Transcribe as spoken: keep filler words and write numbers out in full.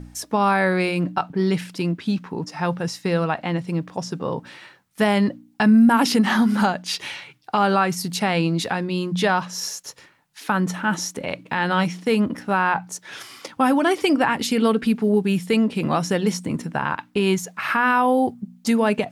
inspiring, uplifting people to help us feel like anything is possible, then imagine how much our lives would change. I mean, just fantastic. And I think that, well, what I think that actually a lot of people will be thinking whilst they're listening to that is, how do I get